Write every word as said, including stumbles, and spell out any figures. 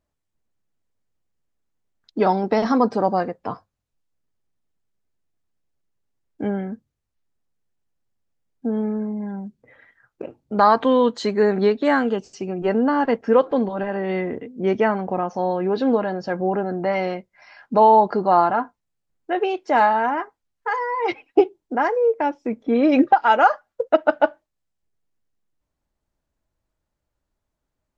영배 한번 들어봐야겠다. 음, 음, 나도 지금 얘기한 게 지금 옛날에 들었던 노래를 얘기하는 거라서 요즘 노래는 잘 모르는데, 너 그거 알아? 루비짱, 나니 가스키, 이거 알아?